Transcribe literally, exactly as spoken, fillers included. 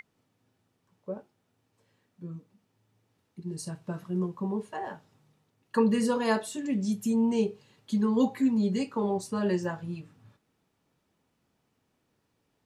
Pourquoi? Ils ne savent pas vraiment comment faire. Comme des oreilles absolues, dites innées, qui n'ont aucune idée comment cela les arrive.